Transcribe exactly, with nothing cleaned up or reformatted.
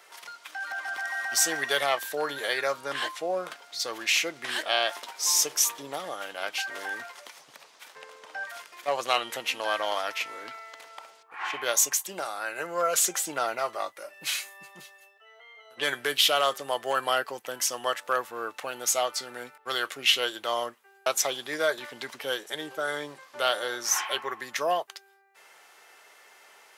You see, we did have forty-eight of them before, so we should be at sixty-nine, actually. That was not intentional at all, actually. Should be at sixty-nine, and we're at sixty-nine. How about that? Again, a big shout out to my boy Michael. Thanks so much, bro, for pointing this out to me. Really appreciate you, dog. That's how you do that. You can duplicate anything that is able to be dropped.